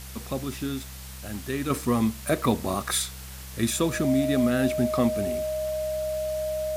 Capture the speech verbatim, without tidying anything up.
publishes, and data from EchoBox, a social media management company.